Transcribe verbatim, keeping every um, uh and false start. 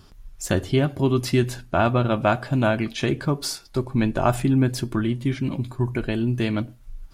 Seither produziert Barbara Wackernagel-Jacobs Dokumentarfilme zu politischen und kulturellen Themen.